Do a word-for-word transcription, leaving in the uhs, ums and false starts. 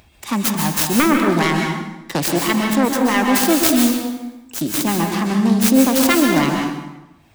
看起来其貌不扬，可是他们做出来的事情体现了他们内心的善良。